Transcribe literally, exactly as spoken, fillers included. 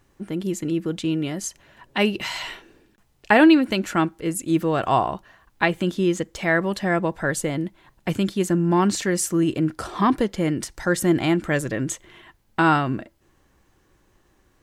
I think he's an evil genius. I I don't even think Trump is evil at all. I think he is a terrible, terrible person. I think he is a monstrously incompetent person and president. Um,